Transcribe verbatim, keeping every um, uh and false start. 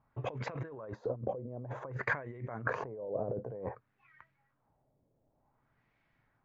Pontarddulais yn poeni am effaith cau ei banc lleol ar y dre.